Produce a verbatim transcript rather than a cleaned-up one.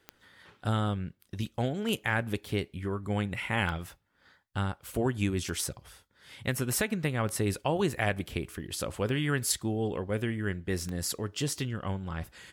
um, the only advocate you're going to have uh, for you is yourself. And so the second thing I would say is always advocate for yourself, whether you're in school or whether you're in business or just in your own life.